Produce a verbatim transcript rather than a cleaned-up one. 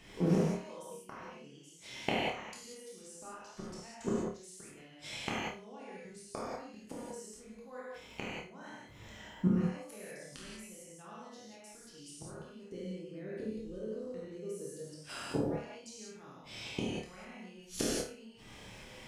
Nichols, an activist who has fought to protect religious freedom, and a lawyer who's argued before the Supreme Court and won. Michael Farris brings his knowledge and expertise working within the American political and legal systems right into your home in a brand new thirty